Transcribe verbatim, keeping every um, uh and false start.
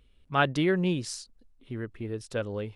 My dear niece, he repeated steadily.